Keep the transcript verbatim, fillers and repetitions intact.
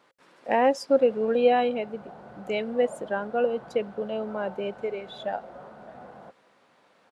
އައިސް ހުރި ރުޅިއާއި ހެދި ދެންވެސް ރަނގަޅު އެއްޗެއް ބުނެވުމާ ދޭތެރޭ ޝާ